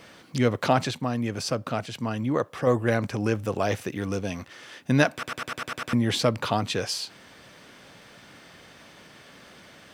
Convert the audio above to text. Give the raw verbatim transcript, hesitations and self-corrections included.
You have a conscious mind, you have a subconscious mind. You are programmed to live the life that you're living. And that in your subconscious